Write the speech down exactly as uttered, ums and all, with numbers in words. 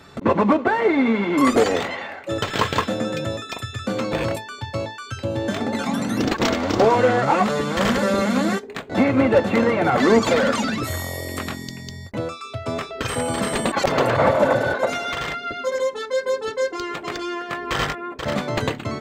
Baby! Order up! Give me the chili and a root beer.